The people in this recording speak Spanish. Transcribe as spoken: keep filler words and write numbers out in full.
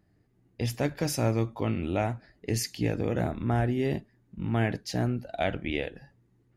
Está casado con la esquiadora Marie Marchand-Hervier.